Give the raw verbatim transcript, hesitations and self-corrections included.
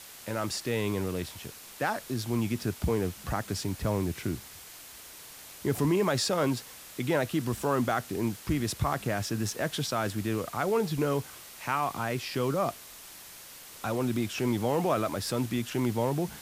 and I'm staying in relationship. That is when you get to the point of practicing telling the truth. You know, for me and my sons, again, I keep referring back to in previous podcasts to this exercise we did. I wanted to know how I showed up. I wanted to be extremely vulnerable. I let my sons be extremely vulnerable.